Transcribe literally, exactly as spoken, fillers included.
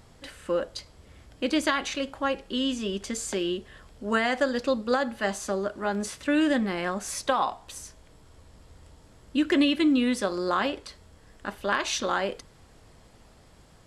foot, it is actually quite easy to see where the little blood vessel that runs through the nail stops. You can even use a light, a flashlight,